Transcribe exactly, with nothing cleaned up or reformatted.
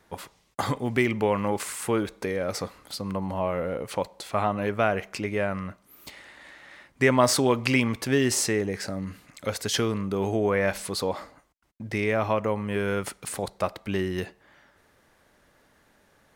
och, och Billborn och få ut det alltså, som de har fått. För han är ju verkligen det man såg glimtvis i liksom Östersund och H I F och så. Det har de ju fått att bli